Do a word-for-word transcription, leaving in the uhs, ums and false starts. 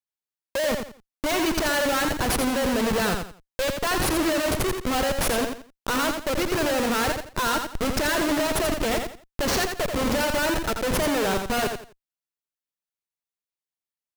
हे विचारवान असुंदर महिला, एकटा सुव्यवस्थित भारत सण आहात पवित्र व्यवहार आप विचार विन्यासारखे सशक्त ऊर्जावान अपेक्षाने लागतात.